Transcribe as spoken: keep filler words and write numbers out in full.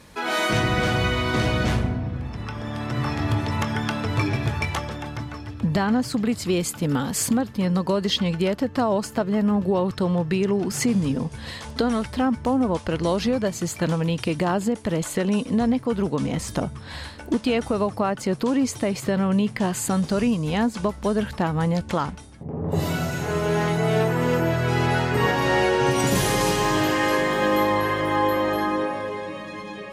Danas u Blic vijestima smrt jednogodišnjeg djeteta ostavljenog u automobilu u Sidniju. Donald Trump ponovo predložio da se stanovnike Gaze preseli na neko drugo mjesto. U tijeku evakuacija turista i stanovnika Santorinija zbog podrhtavanja tla.